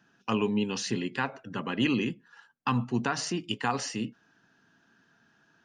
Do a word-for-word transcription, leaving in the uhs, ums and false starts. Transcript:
aluminosilicat de beril·li amb potassi i calci